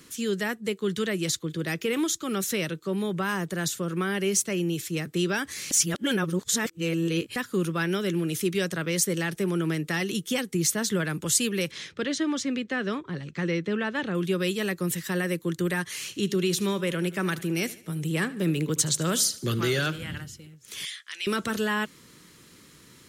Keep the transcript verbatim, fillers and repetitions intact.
Ciudad de Cultura y Escultura. Queremos conocer cómo va a transformar esta iniciativa, si habla una bruja, el paisaje urbano del municipio a través del arte monumental y qué artistas lo harán posible. Por eso hemos invitado al alcalde de Teulada, Raúl Llobé, y a la concejala de Cultura y Turismo, Verónica Martínez. Bon dia, benvinguts els dos. Bon dia. Bon dia, gràcies. Anem a parlar